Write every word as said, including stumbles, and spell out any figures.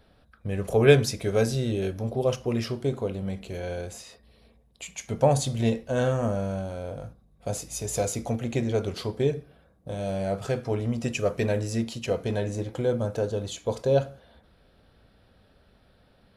Mais le problème, c'est que vas-y, euh, bon courage pour les choper, quoi, les mecs. Euh, c'est- tu, tu peux pas en cibler un. euh, Enfin, c'est c'est- c'est assez compliqué déjà de le choper. Euh, après, pour limiter, tu vas pénaliser qui? Tu vas pénaliser le club, interdire les supporters.